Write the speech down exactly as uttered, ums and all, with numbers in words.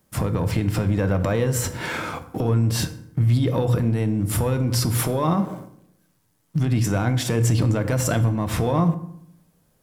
Folge auf jeden Fall wieder dabei ist. Und wie auch in den Folgen zuvor, würde ich sagen, stellt sich unser Gast einfach mal vor.